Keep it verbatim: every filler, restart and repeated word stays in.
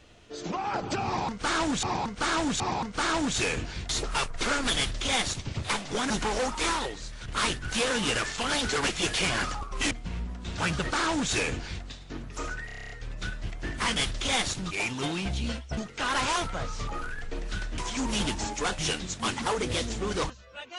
Sparta! Thousand, thousand, thousand! A permanent guest at one of the hotels! I dare you to find her if you can! Find the Bowser! And a guest, eh, Luigi? You gotta help us! If you need instructions on how to get through the